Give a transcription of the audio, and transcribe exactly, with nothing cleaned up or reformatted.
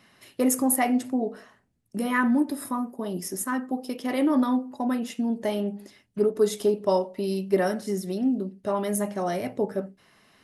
E eles conseguem, tipo, ganhar muito fã com isso, sabe? Porque, querendo ou não, como a gente não tem grupos de K-pop grandes vindo, pelo menos naquela época.